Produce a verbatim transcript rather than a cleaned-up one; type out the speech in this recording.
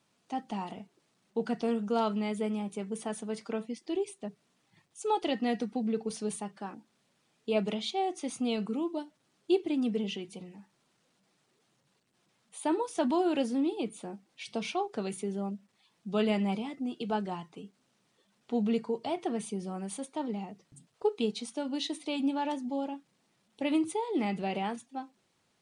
Татары, у которых главное занятие высасывать кровь из туристов, смотрят на эту публику свысока и обращаются с нею грубо и пренебрежительно. Само собой разумеется, что шелковый сезон более нарядный и богатый. Публику этого сезона составляют купечество выше среднего разбора, провинциальное дворянство,